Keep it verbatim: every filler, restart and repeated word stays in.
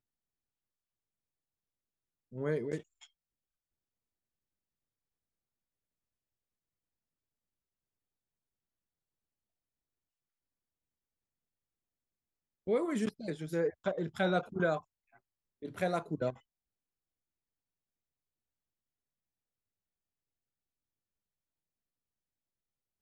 Oui, oui. Oui, oui, je sais, je sais. Ils pre- ils prennent la couleur. Ils prennent la couleur.